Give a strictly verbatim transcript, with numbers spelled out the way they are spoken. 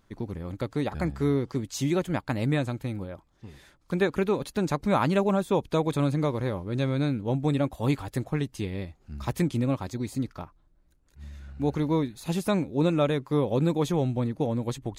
있고 그래요. 그러니까 그 약간 네. 그, 그 지위가 좀 약간 애매한 상태인 거예요. 음. 근데 그래도 어쨌든 작품이 아니라고는 할 수 없다고 저는 생각을 해요. 왜냐면은 원본이랑 거의 같은 퀄리티에 음. 같은 기능을 가지고 있으니까. 음. 뭐 그리고 사실상 오늘날에 그 어느 것이 원본이고 어느 것이 복제